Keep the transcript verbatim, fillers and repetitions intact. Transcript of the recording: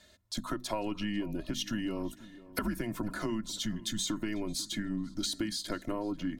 to cryptology and the history of everything from codes to, to surveillance to the space technology.